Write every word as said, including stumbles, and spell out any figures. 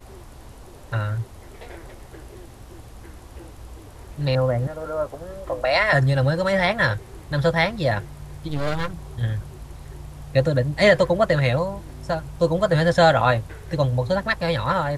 À, mèo bạn nó đôi đôi cũng còn bé, hình như là mới có mấy tháng à, năm sáu tháng gì à, chứ nhiều hơn lắm. Ừ. Kiểu tôi định ấy là tôi cũng có tìm hiểu sơ, tôi cũng có tìm hiểu sơ sơ rồi, tôi còn một số thắc mắc nhỏ nhỏ thôi.